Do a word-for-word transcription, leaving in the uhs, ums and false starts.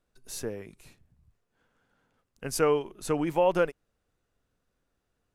sake. And so, so we've all done